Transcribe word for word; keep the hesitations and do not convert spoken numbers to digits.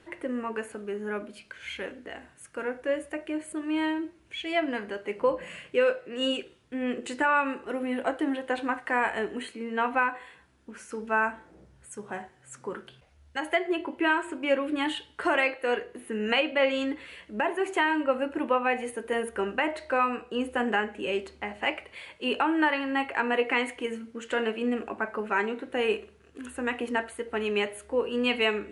Jak tym mogę sobie zrobić krzywdę? Skoro to jest takie w sumie przyjemne w dotyku. I mm, czytałam również o tym, że ta szmatka muślinowa usuwa suche skórki. Następnie kupiłam sobie również korektor z Maybelline. Bardzo chciałam go wypróbować, jest to ten z gąbeczką Instant Anti-Age Effect i on na rynek amerykański jest wypuszczony w innym opakowaniu. Tutaj są jakieś napisy po niemiecku i nie wiem,